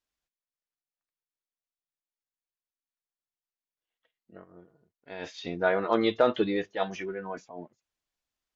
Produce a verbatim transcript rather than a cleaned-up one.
No, eh sì, dai, ogni tanto divertiamoci pure noi, famo-